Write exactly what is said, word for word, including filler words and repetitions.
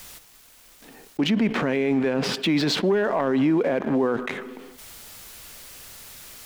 Would you be praying this? Jesus, where are you at work?